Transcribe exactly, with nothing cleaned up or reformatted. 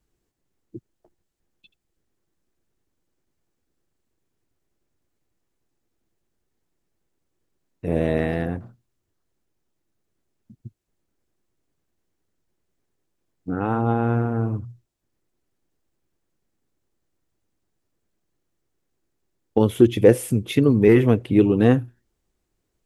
É... Ah, como se eu estivesse sentindo mesmo aquilo, né?